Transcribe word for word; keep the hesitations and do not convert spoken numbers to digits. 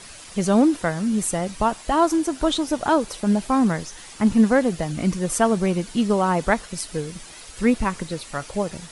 His own firm, he said, bought thousands of bushels of oats from the farmers and converted them into the celebrated Eagle Eye breakfast food, three packages for a quarter.